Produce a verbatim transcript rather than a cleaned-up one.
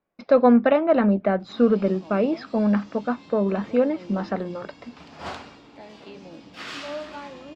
Esto comprende la mitad sur del país con unas pocas poblaciones más al norte.